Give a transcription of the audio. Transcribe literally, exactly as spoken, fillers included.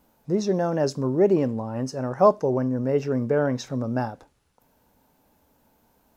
These are known as meridian lines and are helpful when you're measuring bearings from a map.